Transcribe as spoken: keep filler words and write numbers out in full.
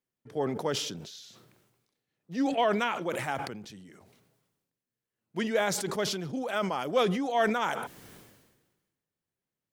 important questions. You are not what happened to you. When you ask the question, who am I? Well, you are not